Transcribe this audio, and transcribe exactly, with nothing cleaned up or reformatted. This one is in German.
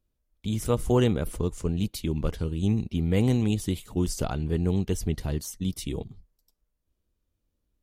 Dies war vor dem Erfolg von Lithium-Batterien die mengenmäßig größte Anwendung des Metalls Lithium.